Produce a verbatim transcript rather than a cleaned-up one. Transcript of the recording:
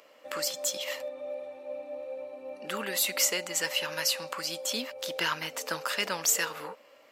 positif. D'où le succès des affirmations positives qui permettent d'ancrer dans le cerveau